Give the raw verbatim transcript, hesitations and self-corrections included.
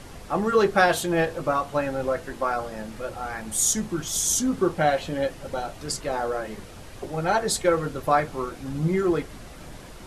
I'm really passionate about playing the electric violin, but I'm super, super passionate about this guy right here. When I discovered the Viper nearly